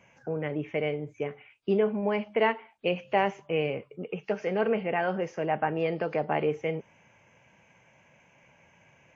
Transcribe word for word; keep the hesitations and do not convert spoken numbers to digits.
una diferencia, y nos muestra estas, eh, estos enormes grados de solapamiento que aparecen